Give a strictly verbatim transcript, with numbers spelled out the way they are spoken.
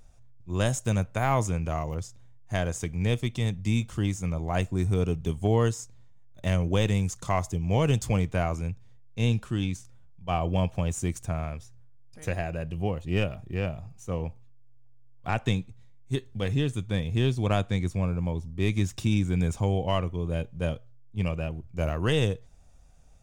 less than one thousand dollars had a significant decrease in the likelihood of divorce, and weddings costing more than twenty thousand dollars increased by one point six times to have that divorce. Yeah, yeah. So I think, but here's the thing. Here's what I think is one of the most biggest keys in this whole article that, that you know, that, that I read.